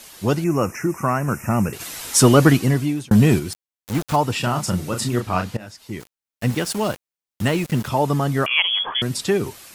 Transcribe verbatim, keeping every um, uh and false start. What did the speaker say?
Whether you love true crime or comedy, celebrity interviews or news, you call the shots on what's in your podcast queue. And guess what? Now you can call them on your too.